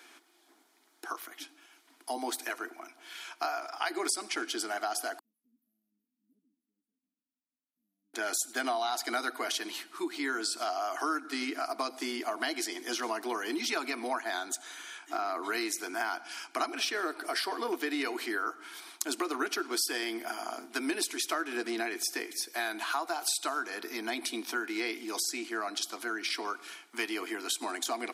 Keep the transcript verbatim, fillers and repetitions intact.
Perfect. Almost everyone. Uh, I go to some churches and I've asked that. Uh, then I'll ask another question. Who here has uh, heard the uh, about the our magazine, Israel My Glory? And usually I'll get more hands uh, raised than that. But I'm going to share a, a short little video here. As Brother Richard was saying, uh, the ministry started in the United States. And how that started in nineteen thirty-eight, you'll see here on just a very short video here this morning. So I'm going to